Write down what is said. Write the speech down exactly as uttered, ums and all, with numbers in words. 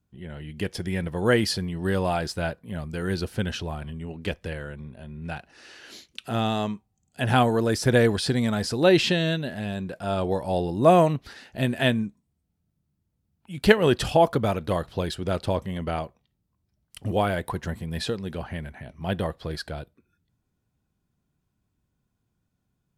you know, you get to the end of a race and you realize that, you know, there is a finish line and you will get there and, and that. Um, and how it relates today, we're sitting in isolation and uh, we're all alone. And, and you can't really talk about a dark place without talking about why I quit drinking. They certainly go hand in hand. My dark place got